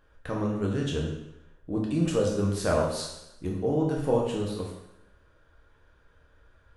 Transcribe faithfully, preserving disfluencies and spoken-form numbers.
common religion, would interest themselves in all the fortunes of